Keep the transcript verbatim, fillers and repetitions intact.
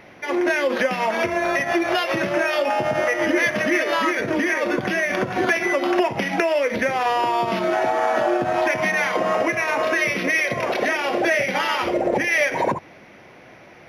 Yourselves, y'all. If you love yourselves, if you have to be alive in two thousand ten, make some fucking noise, y'all. Check it out. When I say hip, y'all say hop. Hip.